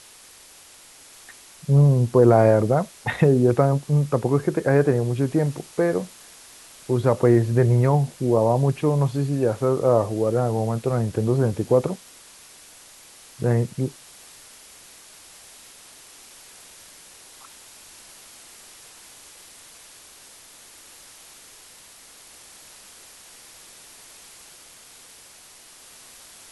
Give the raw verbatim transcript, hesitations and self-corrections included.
Mm, pues la verdad, yo también, mm, tampoco es que te- haya tenido mucho tiempo, pero, o sea, pues de niño jugaba mucho, no sé si ya a, a jugar en algún momento en la Nintendo sesenta y cuatro. La Ni-